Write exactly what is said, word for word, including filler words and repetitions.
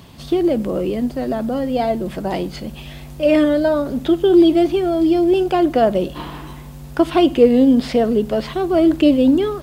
Ciele entre la Boria e l'Ufraise. E allora tutti li vedevo, io in calcare. Che fai che un ser li passava, il che veniva,